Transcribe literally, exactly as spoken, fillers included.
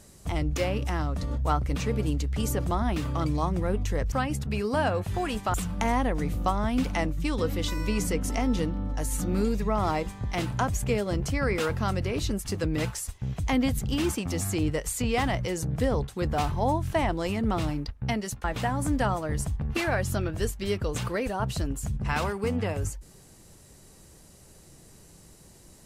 and day out, while contributing to peace of mind on long road trips. Priced below forty-five thousand dollars. Add a refined and fuel-efficient V six engine, a smooth ride, and upscale interior accommodations to the mix, and it's easy to see that Sienna is built with the whole family in mind and is five thousand dollars. Here are some of this vehicle's great options: power windows,